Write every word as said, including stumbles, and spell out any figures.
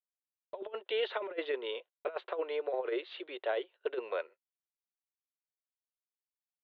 अवन्ती साम्रायजोनि राजथावनि महरै सिबिथाय होदोंमोन।